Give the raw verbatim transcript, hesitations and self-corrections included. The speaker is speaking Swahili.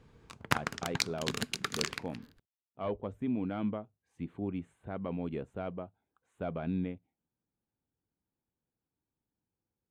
at icloud dot com au kwa simu namba sifuri saba moja saba saba nne